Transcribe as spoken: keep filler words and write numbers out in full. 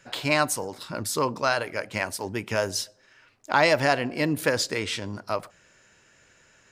canceled. I'm so glad it got canceled because I have had an infestation of